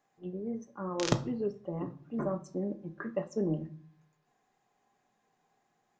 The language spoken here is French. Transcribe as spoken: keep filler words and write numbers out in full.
L'église a un rôle plus austère, plus intime et plus personnel.